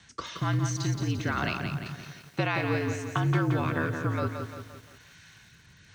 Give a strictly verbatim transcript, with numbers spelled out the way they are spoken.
constantly drowning, that I was underwater for most